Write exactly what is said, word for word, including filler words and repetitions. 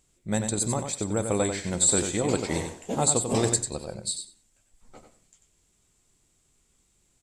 meant as much the revelation of sociology as of political events.